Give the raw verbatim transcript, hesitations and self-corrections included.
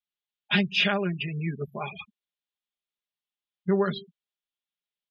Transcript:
I'm challenging you to follow. In other words,